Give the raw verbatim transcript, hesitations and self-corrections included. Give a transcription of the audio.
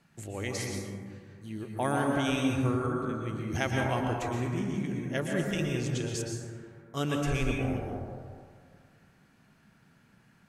voice. You aren't being heard. You have no opportunity. You, everything is just unattainable.